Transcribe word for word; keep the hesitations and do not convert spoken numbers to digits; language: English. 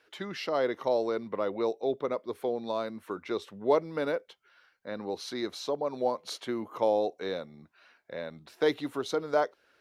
too shy to call in, but I will open up the phone line for just one minute, and we'll see if someone wants to call in. And thank you for sending that